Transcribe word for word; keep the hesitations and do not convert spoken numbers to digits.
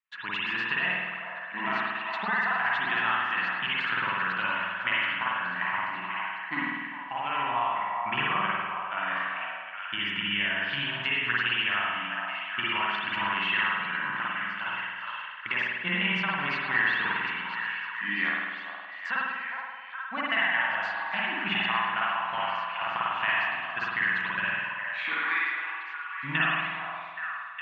which exists today. Unless Square itself actually does not exist. Enix took over as the managing partner now. Hmm. Although uh, Miyamoto, uh, is the, uh, he did retain um, the largest majority shareholder of the company and stuff. I guess in, in some ways Square still continues. Yeah. So, with that, Alex, I think we should talk about Plus, uh, Final Fantasy, the spirits within it. Should we? No.